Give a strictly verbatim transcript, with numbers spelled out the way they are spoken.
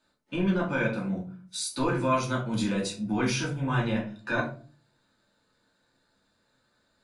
Именно поэтому столь важно уделять больше внимания как